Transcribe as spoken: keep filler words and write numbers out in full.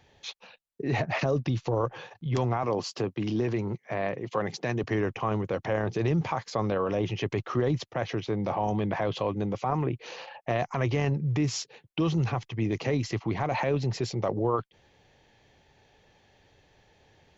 healthy for young adults to be living uh, for an extended period of time with their parents. It impacts on their relationship. It creates pressures in the home, in the household, and in the family. Uh, and again, this doesn't have to be the case. If we had a housing system that worked